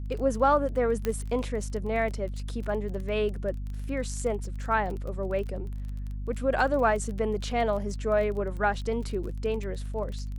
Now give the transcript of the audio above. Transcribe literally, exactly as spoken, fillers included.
It was well that there was this interest of narrative to keep under the vague but fierce sense of triumph over Wakem, which would otherwise have been the channel his joy would have rushed into with dangerous force.